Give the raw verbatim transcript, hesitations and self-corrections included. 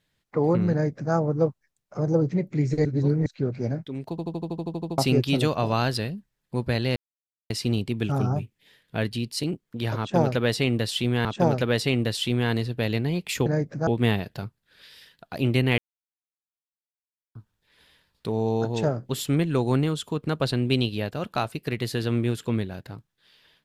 Tone हम्म। मेरा इतना मतलब मतलब इतनी तो प्लीजेंट इसकी होती है ना, तुमको काफी सिंह की अच्छा जो लगता है। आवाज़ है वो पहले ऐसी नहीं थी हाँ बिल्कुल हाँ। भी। अरिजीत सिंह यहाँ पे अच्छा मतलब ऐसे इंडस्ट्री में यहाँ पे अच्छा। मतलब ऐसे इंडस्ट्री में आने से पहले ना एक शो मेरा इतना में आया था, इंडियन आइडल। तो अच्छा। उसमें लोगों ने उसको उतना पसंद भी नहीं किया था और काफ़ी क्रिटिसिज्म भी उसको मिला था।